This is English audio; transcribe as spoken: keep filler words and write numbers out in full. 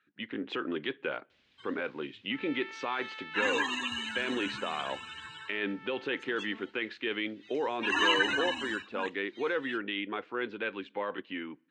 You can certainly get that from Edley's. You can get sides to go, family style, and they'll take care of you for Thanksgiving or on the go or for your tailgate, whatever your need. My friends at Edley's Barbecue